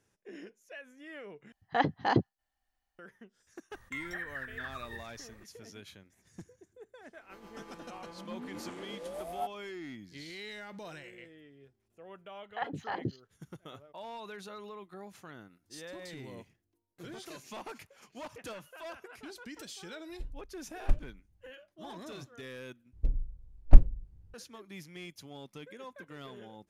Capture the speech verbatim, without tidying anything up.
Says you. You are not a licensed physician. I'm here to dog smoking some meat with the boys. Yeah, buddy. Hey, throw a dog on trigger. Oh, there's our little girlfriend. Still Yay. Too low. What the fuck? What the fuck? You just beat the shit out of me? What just happened? Walter's dead. Let's smoke these meats, Walter. Get off the ground, Walter.